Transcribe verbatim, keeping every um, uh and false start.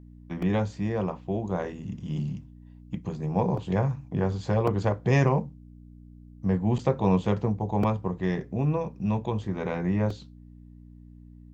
vivir así a la fuga y, y, y pues ni modo, ya, ya sea lo que sea, pero me gusta conocerte un poco más porque uno, no considerarías